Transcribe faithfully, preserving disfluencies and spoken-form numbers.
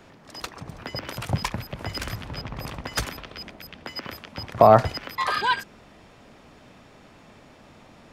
Far.